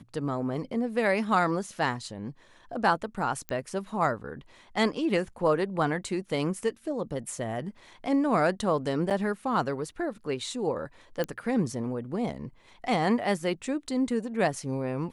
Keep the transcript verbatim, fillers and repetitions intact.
a moment in a very harmless fashion about the prospects of Harvard, and Edith quoted one or two things that Philip had said, and Nora told them that her father was perfectly sure that the Crimson would win, and as they trooped into the dressing room